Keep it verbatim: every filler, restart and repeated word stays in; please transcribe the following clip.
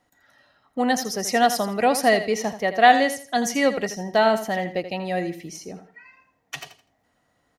Una sucesión asombrosa de piezas teatrales han sido presentadas en el pequeño edificio.